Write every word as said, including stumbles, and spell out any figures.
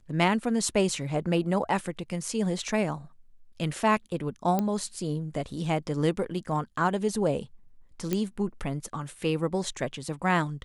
The man from the spacer had made no effort to conceal his trail. In fact, it would almost seem that he had deliberately gone out of his way to leave boot prints on favorable stretches of ground.